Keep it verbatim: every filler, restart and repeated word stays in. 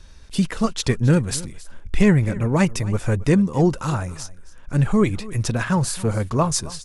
He clutched it nervously, peering at the writing with her dim old eyes, and hurried into the house for her glasses.